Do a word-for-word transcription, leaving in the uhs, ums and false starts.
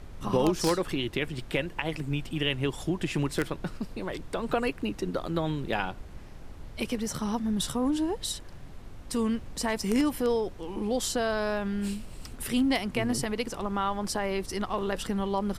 God. boos worden of geïrriteerd. Want je kent eigenlijk niet iedereen heel goed. Dus je moet een soort van... ja, maar dan kan ik niet. En dan, dan ja. Ik heb dit gehad met mijn schoonzus. Toen, zij heeft heel veel losse um, vrienden en kennissen mm-hmm. en weet ik het allemaal. Want zij heeft in allerlei verschillende landen